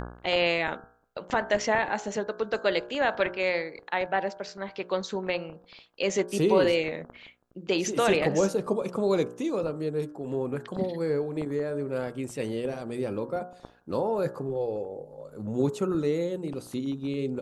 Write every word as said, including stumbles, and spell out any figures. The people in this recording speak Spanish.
eh, fantasía hasta cierto punto colectiva, porque hay varias personas que consumen ese tipo Sí, de, de sí, sí, es como historias. eso, es como, es como colectivo también, es como, no es como eh, una idea de una quinceañera media loca, no, es como muchos lo leen y lo siguen,